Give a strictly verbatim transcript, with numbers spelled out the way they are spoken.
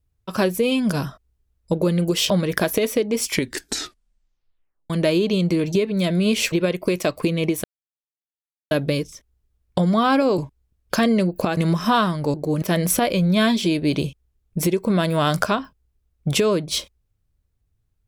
Akazinga ogwo nigushwa omuri Kasese district onda y'irindiro ry'ebinyamaishwa barikweta Queen Elizabeth. Omwaro kandi nigukwana muhango gutanisa enyanja ibiri ziri kumanywa nka George